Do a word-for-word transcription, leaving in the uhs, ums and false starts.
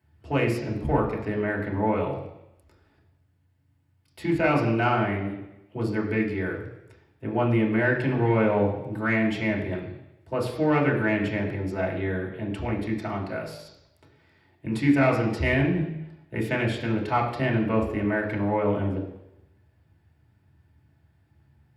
place in pork at the American Royal. two thousand nine was their big year. They won the American Royal Grand Champion, plus four other Grand Champions that year in twenty-two contests. In two thousand ten, they finished in the top ten in both the American Royal and